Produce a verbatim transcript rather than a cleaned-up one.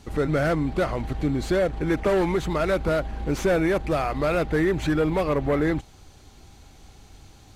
في المهام نتاعهم في التونسيين اللي تو مش معناتها انسان يطلع معناتها يمشي للمغرب ولا يمشي